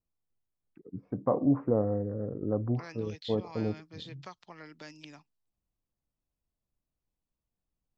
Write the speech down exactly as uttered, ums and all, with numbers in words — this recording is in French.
C'est pas ouf la, la, la bouffe, La euh, pour nourriture, être honnête. euh, bah, j'ai peur pour l'Albanie, là.